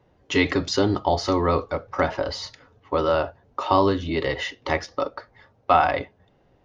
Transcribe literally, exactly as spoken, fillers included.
Jacobson also wrote a preface for the "College Yiddish" textbook by